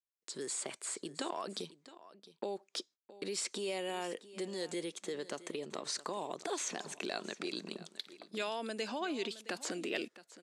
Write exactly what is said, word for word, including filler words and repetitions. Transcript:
vi sätts idag. Och riskerar det nya direktivet att rent av skada svensk lönebildning? Ja, men det har ju riktats en del